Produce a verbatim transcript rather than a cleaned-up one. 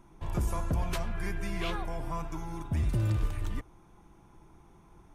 ਸਾਥੋਂ ਲੰਘਦੀ ਆ ਕੋਹਾਂ ਦੂਰ ਦੀ